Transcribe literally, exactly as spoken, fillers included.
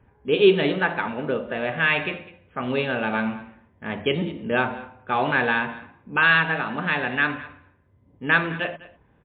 Để im này chúng ta cộng cũng được, tại vì hai cái phần nguyên là, là bằng à, chín, được không? Cộng này là ba ta cộng với hai là năm. năm